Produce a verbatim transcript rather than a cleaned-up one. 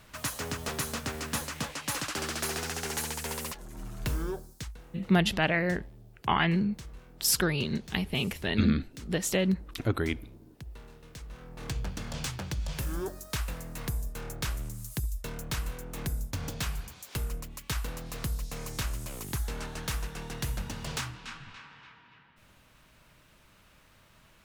Much better on screen, I think, than mm-hmm. this did. Agreed.